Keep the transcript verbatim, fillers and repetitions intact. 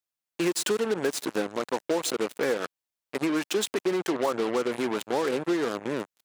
He had stood in the midst of them like a horse at a fair, and he was just beginning to wonder whether he was more angry or amused,